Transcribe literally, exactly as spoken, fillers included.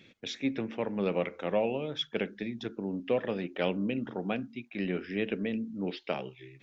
Escrit en forma de barcarola, es caracteritza per un to radicalment romàntic i lleugerament nostàlgic.